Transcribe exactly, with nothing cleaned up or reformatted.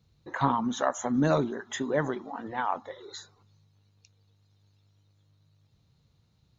Sitcoms are familiar to everyone nowadays.